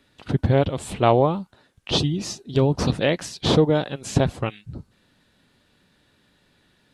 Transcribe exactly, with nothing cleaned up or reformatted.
Prepared of flour, cheese, yolks of eggs, sugar and saffron.